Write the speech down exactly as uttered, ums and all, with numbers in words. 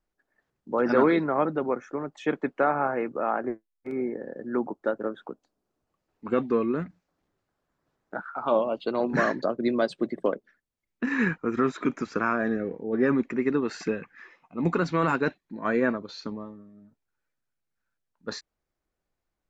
باي ذا انا واي النهارده برشلونه التيشيرت بتاعها هيبقى عليه اللوجو بتاع ترافيس سكوت. بجد والله. اه عشان هم متعاقدين مع سبوتيفاي. ترافيس سكوت بصراحه يعني هو جامد كده كده، بس انا ممكن اسمع له حاجات معينه بس ما بس